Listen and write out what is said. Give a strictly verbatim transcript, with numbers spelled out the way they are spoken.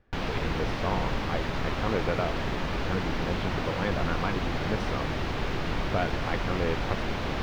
in this song. I, I counted it up. I counted these mentions of the land. I might have even missed some, but I counted